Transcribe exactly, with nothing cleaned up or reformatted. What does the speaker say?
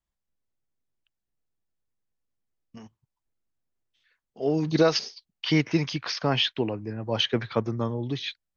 Hı. O biraz Caitlyn'inki kıskançlık da olabilir. Yani başka bir kadından olduğu için.